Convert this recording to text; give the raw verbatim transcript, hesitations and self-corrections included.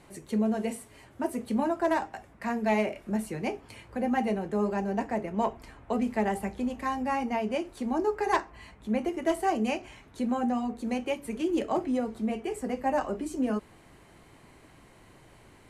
着物です。まず着物から考えますよね。これまでの動画の中でも帯から先に考えないで着物から決めてくださいね。着物を決めて次に帯を決めてそれから帯締めを